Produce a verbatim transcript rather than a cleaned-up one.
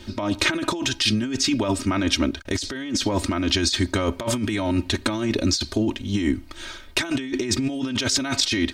By Canaccord Genuity Wealth Management. Experienced wealth managers who go above and beyond to guide and support you. Can do is more than just an attitude.